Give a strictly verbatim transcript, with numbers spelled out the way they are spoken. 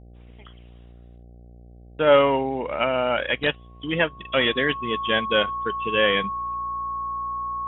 So, uh, I guess, do we have, oh yeah, there's the agenda for today. And